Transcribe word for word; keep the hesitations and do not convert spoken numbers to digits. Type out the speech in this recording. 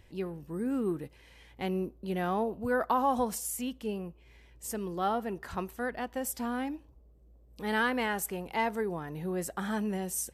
you're rude. And, you know, we're all seeking some love and comfort at this time. And I'm asking everyone who is on this